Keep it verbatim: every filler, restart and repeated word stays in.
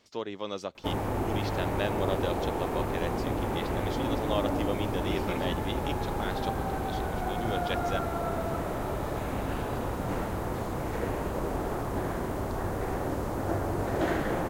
sztori van az, aki úristen benn marad, de a csapatban kell egy szűkítés, nem, és ugyanaz a narratíva minden évben megy végig, csak más csapatok, és most a New York Jets-en